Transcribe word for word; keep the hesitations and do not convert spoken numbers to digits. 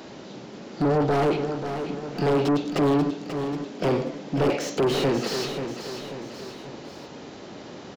Mobile, ninety-three, and backstations.